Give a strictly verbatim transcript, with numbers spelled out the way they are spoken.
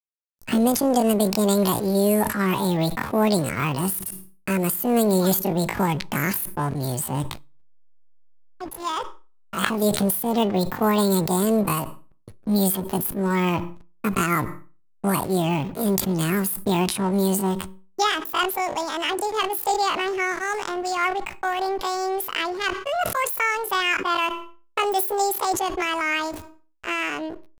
I mentioned in the beginning that you are a recording artist. I'm assuming you used to record gospel music. I did. Have you considered recording again, but music that's more about what you're into now, spiritual music? Yes, absolutely. And I do have a studio at my home, and we are recording things. I have three or four songs out that are from this new stage of my life. Um,